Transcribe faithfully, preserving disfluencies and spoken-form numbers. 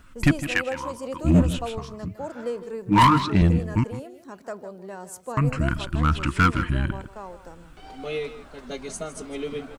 Здесь на небольшой территории расположены корт для игры в три на три, октагон для спарринга, а также зал для воркаута. Мы, как дагестанцы, мы любим